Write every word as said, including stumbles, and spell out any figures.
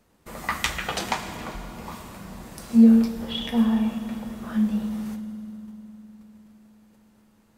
Yorkshire honey.